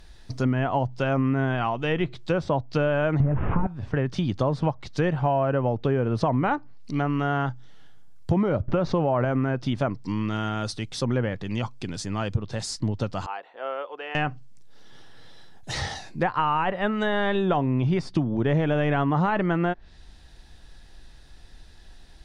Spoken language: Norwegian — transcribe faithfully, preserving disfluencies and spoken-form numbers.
Med at en, ja, det ryktes at en helt haug, flere titalls vakter har valgt å gjøre det samme, men uh, på møtet så var det en ti til femten uh, stykk som leverte inn jakkene sine i protest mot dette her. Uh, og det, det er en uh, lang historie hele det greiene her, men uh,